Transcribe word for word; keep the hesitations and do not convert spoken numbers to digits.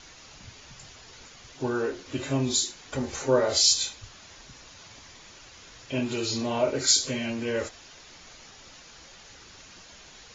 where it becomes compressed and does not expand after.